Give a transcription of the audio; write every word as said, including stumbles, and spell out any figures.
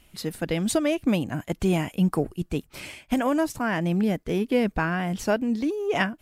for dem, som ikke mener, at det er en god idé. Han understreger nemlig, at det ikke bare sådan lige er